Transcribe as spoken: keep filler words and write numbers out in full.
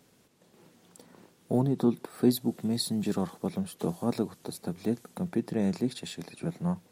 Үүний тулд Facebook Messenger орох боломжтой ухаалаг утас, таблет, компьютерийн айлыг ч ашиглаж болно.